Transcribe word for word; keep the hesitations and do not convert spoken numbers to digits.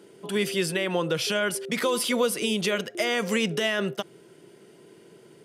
with his name on the shirts because he was injured every damn time.